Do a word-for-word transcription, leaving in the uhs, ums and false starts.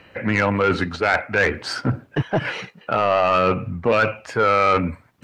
me on those exact dates. uh, but uh,